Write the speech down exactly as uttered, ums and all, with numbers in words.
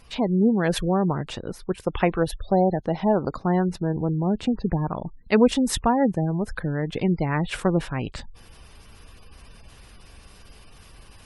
She had numerous war marches, which the pipers played at the head of the clansmen when marching to battle, and which inspired them with courage and dash for the fight.